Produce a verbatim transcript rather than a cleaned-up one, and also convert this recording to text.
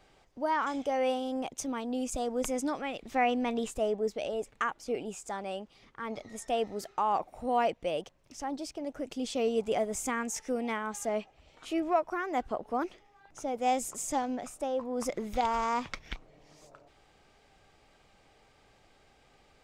Where I'm going to my new stables, there's not many, very many stables, but it is absolutely stunning, and the stables are quite big. So I'm just going to quickly show you the other sand school now. So should we walk around there, Popcorn? So there's some stables there.